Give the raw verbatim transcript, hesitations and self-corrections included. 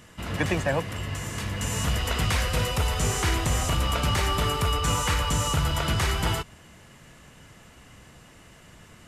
Good things, I hope.